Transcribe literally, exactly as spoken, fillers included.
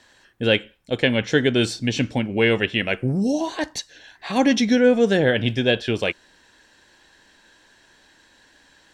He's like, okay, I'm going to trigger this mission point way over here. I'm like, what? How did you get over there? And he did that too. I was like,